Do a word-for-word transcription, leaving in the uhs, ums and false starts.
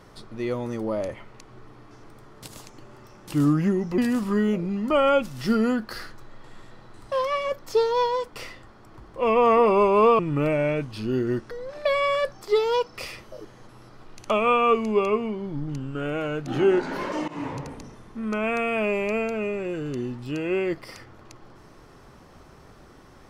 the only way. Do you believe in magic? Magic. Oh, magic. Magic. Oh, oh, magic. Magic.